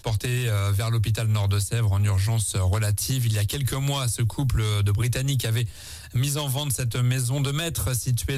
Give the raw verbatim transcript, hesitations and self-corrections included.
Porté euh, vers l'hôpital Nord de Sèvres en urgence relative. Il y a quelques mois, ce couple de Britanniques avait mis en vente cette maison de maître située